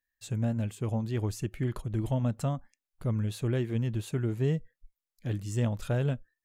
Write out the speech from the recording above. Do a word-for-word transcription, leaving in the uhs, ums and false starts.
Ce même, elles se rendirent au sépulcre de grand matin, comme le soleil venait de se lever. Elles disaient entre elles,